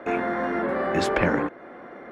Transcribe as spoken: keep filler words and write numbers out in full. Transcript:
is parent.